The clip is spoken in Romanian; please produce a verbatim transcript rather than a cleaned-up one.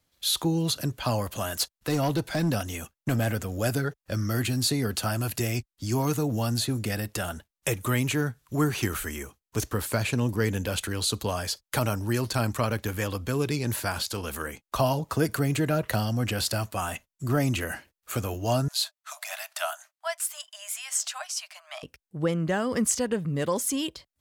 Schools and power plants, they all depend on you. No matter the weather, emergency, or time of day, you're the ones who get it done. At Grainger, we're here for you. With professional-grade industrial supplies, count on real-time product availability and fast delivery. Call, click Grainger dot com, or just stop by. Grainger, for the ones who get it done. What's the easiest choice you can make? Window instead of middle seat?